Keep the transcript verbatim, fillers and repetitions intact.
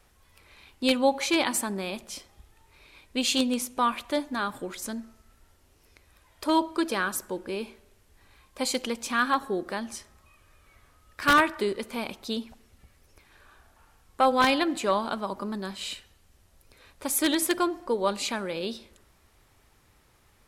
Níor bhóg sé as an néit, bhí sí ní spáirte ná chórsan. Tóg go deas bógaí, tá siad le teatha thógailt, cardú a the aici. Ba bhailam deo a bhágam anis. Tá sulas agam go bhfuil se ré.